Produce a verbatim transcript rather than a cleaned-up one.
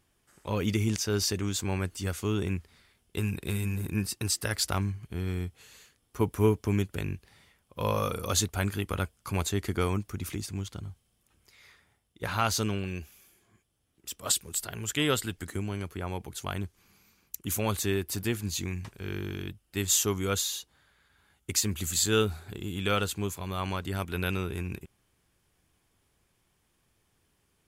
og i det hele taget ser det ud som om, at de har fået en, en, en, en, en stærk stamme øh, på, på, på midtbanen. Og også et par angriber, der kommer til at kan gøre ondt på de fleste modstandere. Jeg har så nogle spørgsmålstegn, måske også lidt bekymringer på Jammerbugs vegne i forhold til, til defensiven. Øh, det så vi også eksemplificeret i, i lørdags mod Fremad Amager. De har blandt andet en